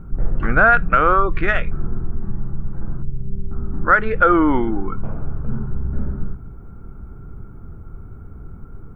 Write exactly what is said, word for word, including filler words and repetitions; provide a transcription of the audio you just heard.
And that, okay. Righty-o.